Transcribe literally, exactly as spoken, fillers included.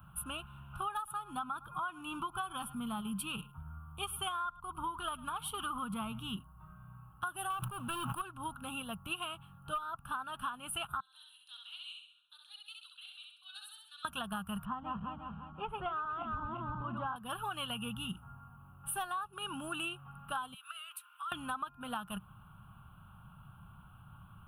इसमें थोड़ा सा नमक और नींबू का रस मिला लीजिए। इससे आपको भूख लगना शुरू हो जाएगी। अगर आपको बिल्कुल भूख नहीं लगती है तो आप खाना खाने से आधा घंटा पहले अदरक के टुकड़े में थोड़ा सा नमक लगाकर खा लें। इससे आपको उजागर होने लगेगी। सलाद में मूली, काली मिर्च और नमक मिलाकर